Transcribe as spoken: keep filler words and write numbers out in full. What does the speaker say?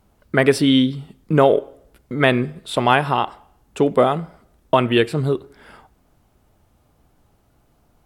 Man kan sige, når man som mig har to børn og en virksomhed,